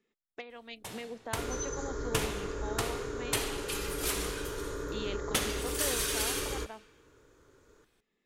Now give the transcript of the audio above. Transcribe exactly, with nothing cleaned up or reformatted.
pero me, me gustaba mucho como su uniforme y el cosito que usaba para